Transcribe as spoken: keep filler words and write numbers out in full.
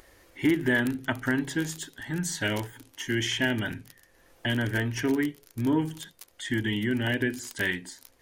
He then apprenticed himself to a shaman, and eventually moved to the United States.